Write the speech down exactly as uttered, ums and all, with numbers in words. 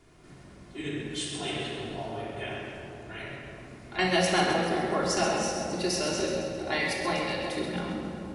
You didn't explain it to them all the way down, right? And that's not what the report says. It just says that I explained it to him.